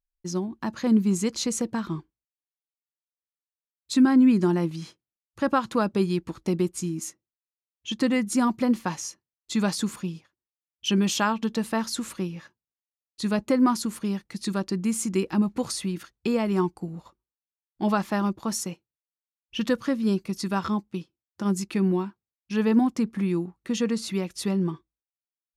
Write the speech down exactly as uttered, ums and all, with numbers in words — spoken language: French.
maison après une visite chez ses parents. « Tu m'ennuies dans la vie. Prépare-toi à payer pour tes bêtises. Je te le dis en pleine face, tu vas souffrir. Je me charge de te faire souffrir. Tu vas tellement souffrir que tu vas te décider à me poursuivre et aller en cour. On va faire un procès. Je te préviens que tu vas ramper, tandis que moi, je vais monter plus haut que je le suis actuellement.